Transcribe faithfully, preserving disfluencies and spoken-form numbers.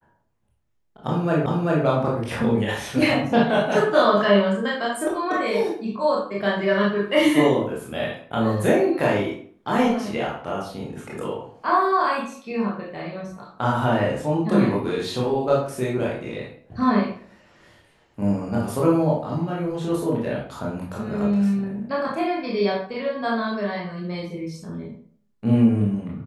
あんまり、あんまり万博興味ないですいや、ね。ちょっとわかります。なんかそこまで行こうって感じがなくて。そうですね。あの、前回、愛はい。知であったらしいんですけど、ああ、愛知九博ってありました。あ、はい。その時はい。僕、小学生ぐらいで、はい。うん、なんかそれもあんまり面白そうみたいな感うー覚なかったですね。ん。なんかテレビでやってるんだなぐらいのイメージでしたね。うん。